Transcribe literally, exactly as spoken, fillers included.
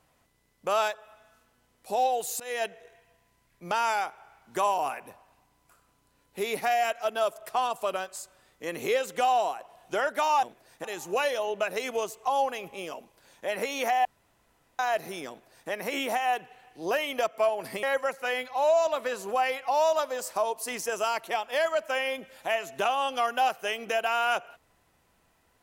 But Paul said, my God. He had enough confidence in his God, their God, and his will, but he was owning him. And he had him. And he had leaned upon him. Everything, all of his weight, all of his hopes. He says, I count everything as dung or nothing that I